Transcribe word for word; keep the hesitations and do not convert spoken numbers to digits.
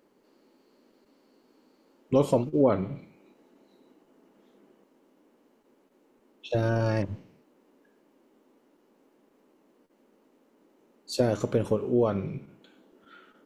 ลดความอ้วนใช่ใช่เขาเป็นคนอ้วน